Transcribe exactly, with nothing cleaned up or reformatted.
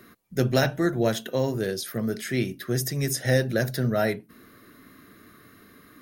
The blackbird watched all this from the tree, twisting its head left and right.